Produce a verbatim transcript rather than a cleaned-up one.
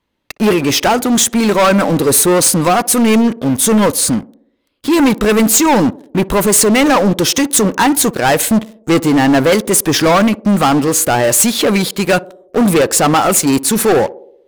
ihre Gestaltungsspielräume und Ressourcen wahrzunehmen und zu nutzen. Hier mit Prävention, mit professioneller Unterstützung einzugreifen, wird in einer Welt des beschleunigten Wandels daher sicher wichtiger und wirksamer als je zuvor.